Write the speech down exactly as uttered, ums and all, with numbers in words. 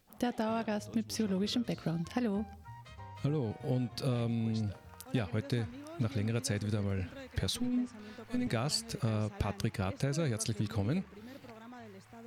Der Dauergast mit psychologischem Background. Hallo. Hallo und ähm, ja, heute nach längerer Zeit wieder mal per Zoom einen Gast, äh, Patrick Ratheiser. Herzlich willkommen.